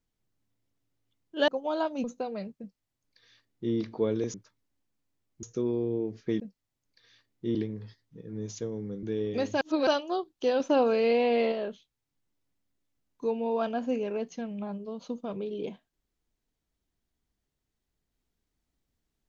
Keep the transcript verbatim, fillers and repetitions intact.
La, como la misma, justamente. ¿Y cuál es tu feeling en este momento Me de... está gustando, quiero saber cómo van a seguir reaccionando su familia.